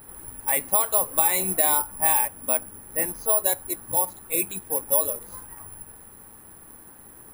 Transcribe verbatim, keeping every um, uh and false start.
I thought of buying the hat but then saw that it cost eighty-four dollars.